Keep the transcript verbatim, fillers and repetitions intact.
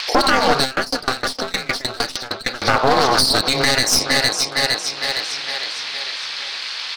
خود آدم رو مقام آسانی نرسی نرسی نرسی نرسی